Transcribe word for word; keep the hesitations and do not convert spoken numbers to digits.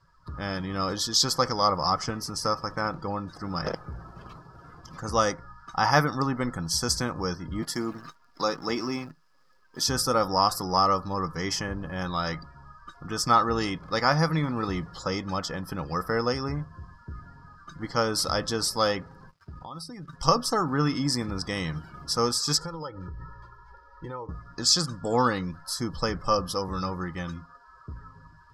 And you know, it's, it's just like a lot of options and stuff like that going through my, because like I haven't really been consistent with YouTube like lately. It's just that I've lost a lot of motivation, and like I'm just not really, like I haven't even really played much Infinite Warfare lately, because I just like, honestly, pubs are really easy in this game, so it's just kind of like, you know, it's just boring to play pubs over and over again.